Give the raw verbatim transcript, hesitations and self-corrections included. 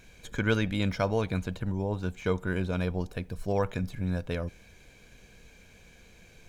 could really be in trouble against the Timberwolves if Joker is unable to take the floor, considering that they are